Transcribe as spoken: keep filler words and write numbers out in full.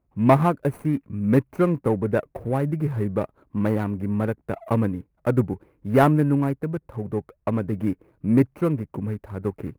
ꯃꯍꯥꯛ ꯑꯁꯤ ꯃꯤꯇ꯭ꯔꯪ ꯇꯧꯕꯗ ꯈ꯭ꯋꯥꯏꯗꯒꯤ ꯍꯩꯕ ꯃꯌꯥꯝꯒꯤ ꯃꯔꯛꯇ ꯑꯃꯅꯤ꯫ ꯑꯗꯨꯕꯨ ꯌꯥꯝꯅ ꯅꯨꯡꯉꯥꯏꯇꯕ ꯊꯧꯗꯣꯛ ꯑꯃꯗꯒꯤ ꯃꯤꯇ꯭ꯔꯪꯒꯤ ꯀꯨꯝꯍꯩ ꯊꯥꯗꯣꯛꯈꯤ꯫